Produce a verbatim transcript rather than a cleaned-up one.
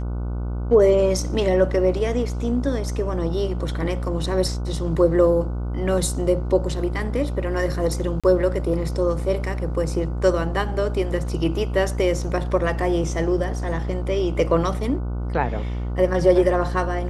Pues mira, lo que vería distinto es que, bueno, allí, pues Canet, como sabes, es un pueblo, no es de pocos habitantes, pero no deja de ser un pueblo que tienes todo cerca, que puedes ir todo andando, tiendas chiquititas, te vas por la calle y saludas a la gente y te conocen. Claro, Además, yo allí claro. trabajaba en